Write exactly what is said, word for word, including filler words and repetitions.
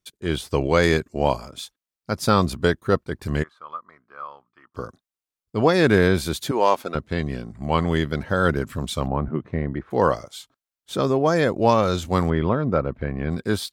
is the way it was. That sounds a bit cryptic to me, so let me delve deeper. The way it is is too often opinion, one we've inherited from someone who came before us. So the way it was when we learned that opinion is